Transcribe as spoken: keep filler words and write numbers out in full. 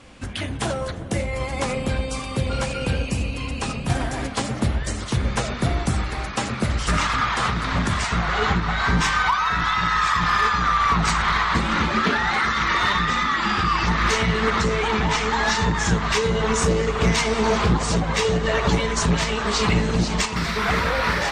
So good, let me say it again. So good that I can't explain what you do.